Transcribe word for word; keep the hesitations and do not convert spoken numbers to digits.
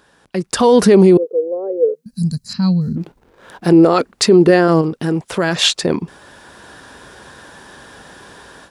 I told him he was a liar and a coward, and knocked him down and thrashed him.